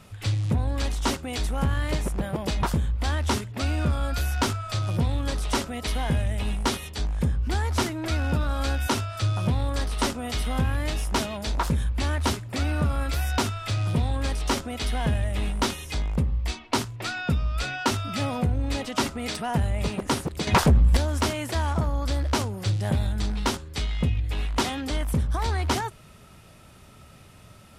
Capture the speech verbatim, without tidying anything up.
Won't let you trick me twice, no. Might trick me once. I won't let you trick me twice. Might trick me once. I won't let you trick me twice, no. Might trick me once. I won't let you trick me twice. Don't let you trick me twice. Those days are old and overdone. And it's only 'cause